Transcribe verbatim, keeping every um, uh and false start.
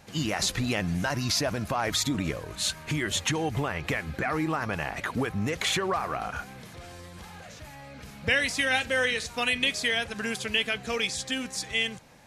E S P N ninety-seven point five Studios. Here's Joel Blank and Barry Laminack with Nick Sharara. Barry's here at Barry is Funny. Nick's here at the producer Nick. I'm Cody Stutes in